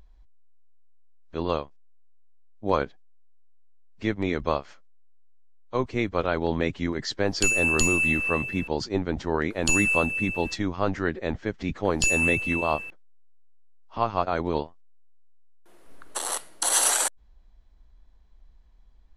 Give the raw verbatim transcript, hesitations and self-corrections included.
Below. What? Give me a buff. Okay, but I will make you expensive and remove you from people's inventory and refund people two hundred fifty coins and make you up. Haha, I will.